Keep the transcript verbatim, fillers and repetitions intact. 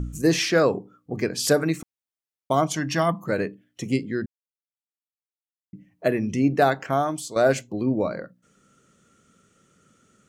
This show will get a seventy-five dollars sponsored job credit to get your at Indeed.com slash Blue Wire.